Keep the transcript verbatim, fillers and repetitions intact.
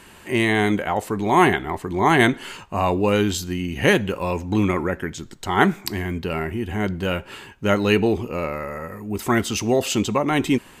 and Alfred Lion. Alfred Lion uh, was the head of Blue Note Records at the time, and uh, he'd had uh, that label uh, with Francis Wolff since about nineteen